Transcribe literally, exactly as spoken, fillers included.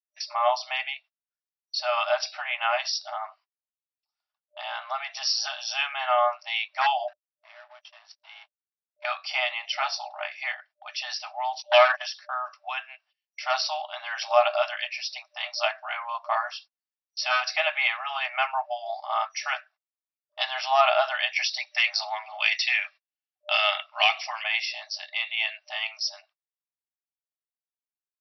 six miles maybe. So that's pretty nice. Um, and let me just zoom in on the goal here, which is the Goat Canyon Trestle right here, which is the world's largest curved wooden trestle, and there's a lot of other interesting things like railroad cars. So it's going to be a really memorable um, trip. And there's a lot of other interesting things along the way too. Uh, rock formations and Indian things and